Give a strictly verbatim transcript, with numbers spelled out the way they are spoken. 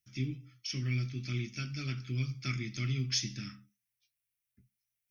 efectiu sobre la totalitat de l'actual territori occità.